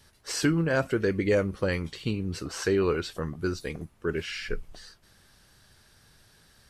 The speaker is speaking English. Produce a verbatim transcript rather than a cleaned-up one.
Soon after they began playing teams of sailors from visiting British ships.